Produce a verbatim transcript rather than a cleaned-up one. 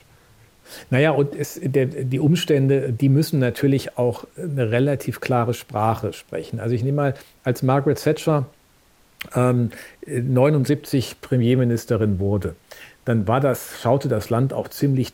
Naja, und es, der, die Umstände, die müssen natürlich auch eine relativ klare Sprache sprechen. Also ich nehme mal als Margaret Thatcher ähm, neunundsiebzig Premierministerin wurde, dann war das, schaute das Land auch ziemlich